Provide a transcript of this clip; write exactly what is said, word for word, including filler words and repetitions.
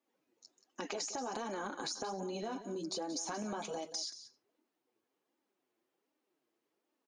Aquesta barana està unida mitjançant merlets.